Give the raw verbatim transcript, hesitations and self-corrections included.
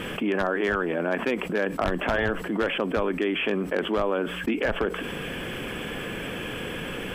in our area. And I think that our entire congressional delegation, as well as the efforts